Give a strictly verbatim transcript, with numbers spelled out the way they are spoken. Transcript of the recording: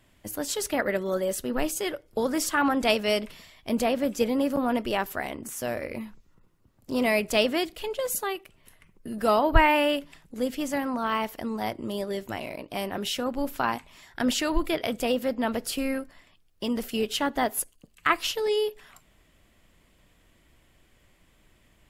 is let's just get rid of all this. We wasted all this time on David, and David didn't even want to be our friend. So, you know, David can just, like, go away, live his own life, and let me live my own. And I'm sure we'll fight. I'm sure we'll get a David number two in the future that's actually